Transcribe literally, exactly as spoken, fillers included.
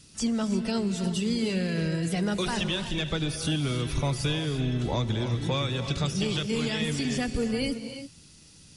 Style marocain aujourd'hui, euh, aussi pas... bien qu'il n'y a pas de style français ou anglais, je crois. Il y a peut-être un style les, japonais. Il y a un style mais... japonais.